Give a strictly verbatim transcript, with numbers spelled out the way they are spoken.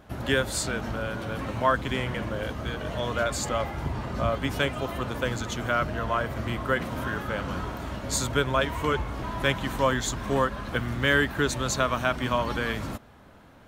gifts and, and, and the marketing and the, the, all of that stuff. Uh, be thankful for the things that you have in your life and be grateful for your family. This has been Lightfoot. Thank you for all your support, and Merry Christmas. Have a happy holiday.